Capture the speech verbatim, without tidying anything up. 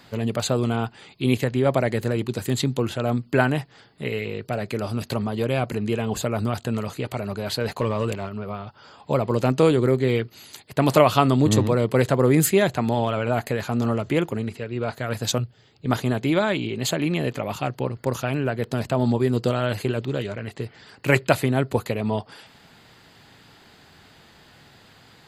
el año pasado una iniciativa para que desde la Diputación se impulsaran planes eh, para que los nuestros mayores aprendieran a usar las nuevas tecnologías para no quedarse descolgados de la nueva ola. Por lo tanto, yo creo que estamos trabajando mucho uh-huh. por, por esta provincia, estamos, la verdad es que dejándonos la piel con iniciativas que a veces son imaginativas, y en esa línea de trabajar por, por Jaén, en la que estamos moviendo toda la legislatura, y ahora en este recta final pues queremos